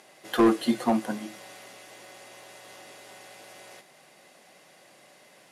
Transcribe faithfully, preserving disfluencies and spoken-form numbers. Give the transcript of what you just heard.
Turkey Company.